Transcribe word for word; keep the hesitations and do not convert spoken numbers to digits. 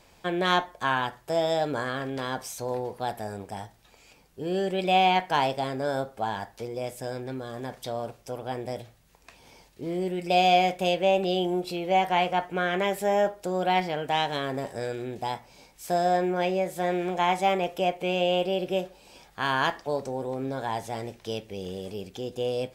Manap attı manap soğukadınga. Ürüle kayganıp attile sını manap çorup durgandır. Ürüle tebenin çüve kaygap manasıp duraşıldağanı ında. Sınmayısın kaşanık keperirge. At kodurunu kaşanık keperirge dep.